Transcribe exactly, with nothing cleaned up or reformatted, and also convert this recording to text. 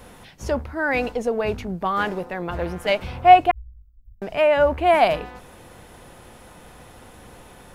So purring is a way to bond with their mothers and say, hey, cat, I'm A-okay.